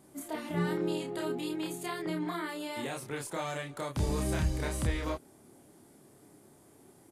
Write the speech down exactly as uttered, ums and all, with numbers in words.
В інстаграмі тобі місця немає. Я збрив скоренько вуса, красиво